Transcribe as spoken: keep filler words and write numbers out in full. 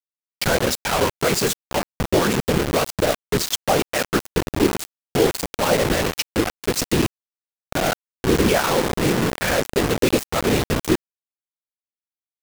China's power prices off the morning in the Rust Belt despite efforts to move full supply and manage electricity. Uh, Liu Yao has been the biggest company